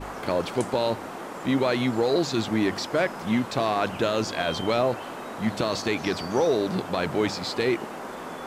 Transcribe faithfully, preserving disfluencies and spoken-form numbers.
College football, B Y U rolls as we expect. Utah does as well. Utah State gets rolled by Boise State.